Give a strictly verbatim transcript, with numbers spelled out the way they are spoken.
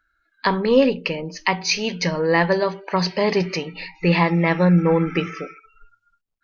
Americans achieved a level of prosperity they had never known before.